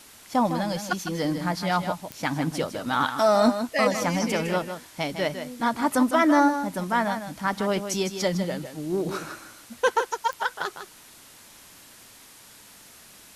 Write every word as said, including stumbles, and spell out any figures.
像我们那个 C 型人，他是要想很久的嘛，嗯，嗯想很久说，哎，对，那他怎么办呢？怎么办呢？他就会接真人服务。